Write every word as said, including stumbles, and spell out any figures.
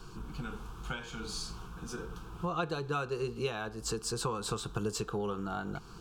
kind of pressures? Is it? Well, I, I, I, yeah, it's it's it's also, it's also political, and, and